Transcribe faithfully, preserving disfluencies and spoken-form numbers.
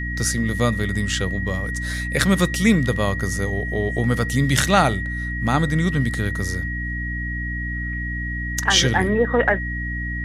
טסים לבד והילדים יישארו בארץ. איך מבטלים דבר כזה, או, או, או מבטלים בכלל? מה המדיניות במקרה כזה? אז אני יכול... אז...